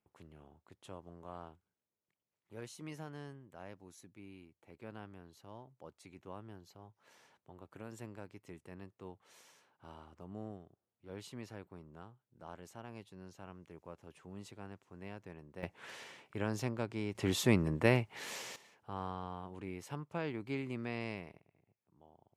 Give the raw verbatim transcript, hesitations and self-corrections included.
그렇군요. 그쵸. 뭔가 열심히 사는 나의 모습이 대견하면서 멋지기도 하면서 뭔가 그런 생각이 들 때는 또 아, 너무 열심히 살고 있나? 나를 사랑해주는 사람들과 더 좋은 시간을 보내야 되는데 이런 생각이 들 수 있는데 아, 우리 삼팔육일 님의 뭐